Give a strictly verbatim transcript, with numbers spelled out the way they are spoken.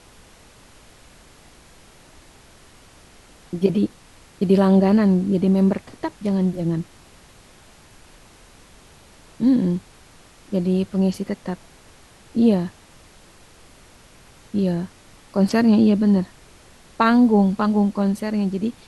Jadi jadi langganan, jadi member tetap jangan-jangan. Mm-mm. Jadi pengisi tetap. Iya, iya. Konsernya iya bener. Panggung, panggung konsernya. Jadi